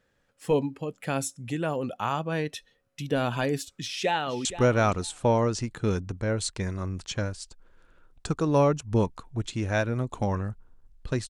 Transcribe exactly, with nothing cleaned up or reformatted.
vom Podcast Gilla und Arbeit, die da heißt Schau. Spread out as far as he could the bearskin on the chest, took a large book which he had in a corner, placed